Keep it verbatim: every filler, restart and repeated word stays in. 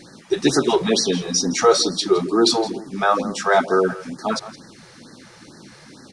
The difficult mission is entrusted to a grizzled mountain trapper and consequently